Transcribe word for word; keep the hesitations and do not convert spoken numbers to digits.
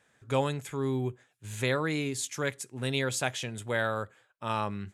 going through very strict linear sections where um,